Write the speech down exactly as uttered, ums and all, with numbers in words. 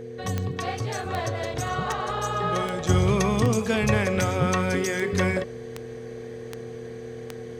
Gananayak